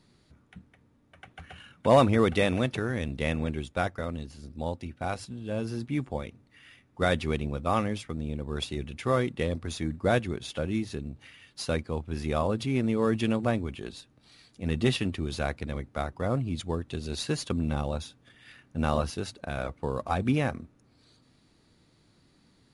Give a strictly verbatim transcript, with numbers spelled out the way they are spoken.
Well, I'm here with Dan Winter, and Dan Winter's background is as multifaceted as his viewpoint. Graduating with honors from the University of Detroit, Dan pursued graduate studies in psychophysiology and the origin of languages. In addition to his academic background, he's worked as a system analyst, analyst uh, for I B M.